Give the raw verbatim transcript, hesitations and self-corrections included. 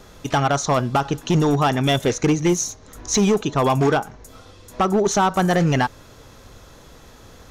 Itang rason bakit kinuha ng Memphis Grizzlies si Yuki Kawamura. Pag-uusapan na rin nga na